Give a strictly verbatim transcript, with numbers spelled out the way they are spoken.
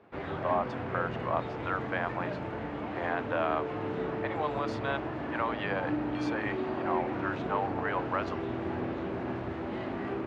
Thoughts and prayers go out to their families. And uh, anyone listening, you know, you, you say, you know, there's no real resolution.